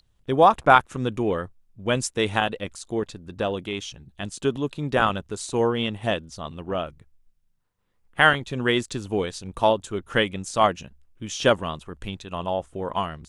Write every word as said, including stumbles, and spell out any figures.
They walked back from the door, whence they had escorted the delegation, and stood looking down at the saurian heads on the rug. Harrington raised his voice and called to a Kragan sergeant, whose chevrons were painted on all four arms,